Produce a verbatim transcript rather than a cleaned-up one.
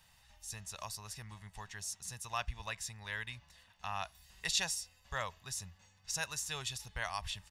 Since, uh, also, let's get Moving Fortress. Since a lot of people like Singularity, uh, it's just, bro, listen, Sightless Steel is just the better option for